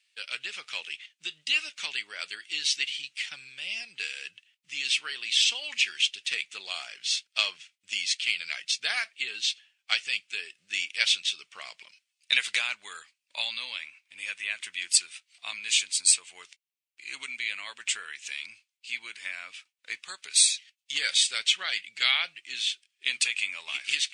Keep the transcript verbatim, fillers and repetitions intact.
a difficulty. The difficulty, rather, is that he commanded the Israeli soldiers to take the lives of these Canaanites. That is, I think, the, the essence of the problem. And if God were all-knowing, and he had the attributes of omniscience and so forth, it wouldn't be an arbitrary thing. He would have a purpose. Yes, that's right. God is... in taking a life. His,